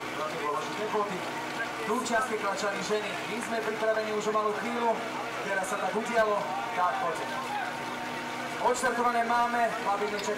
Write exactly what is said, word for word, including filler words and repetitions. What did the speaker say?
Veľmi dôležité boty. Súčasky tlačali ženy. My sme pripravení už o malú chvíľu. Teraz sa tak udialo. Tak poďme. Odštartované máme. Chlapi